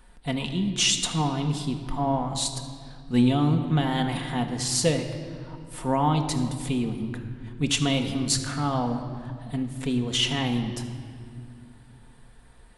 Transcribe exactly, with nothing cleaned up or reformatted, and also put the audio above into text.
and each time he paused, the young man had a sick, frightened feeling, which made him scowl and feel ashamed.